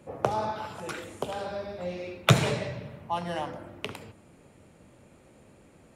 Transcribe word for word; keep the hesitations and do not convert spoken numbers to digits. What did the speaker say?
five, six, seven, eight, ten on your number.